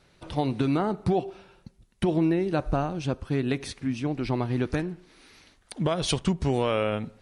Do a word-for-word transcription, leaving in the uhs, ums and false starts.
trente demain pour tourner la page après l'exclusion de Jean-Marie Le Pen ? Bah, surtout pour, euh,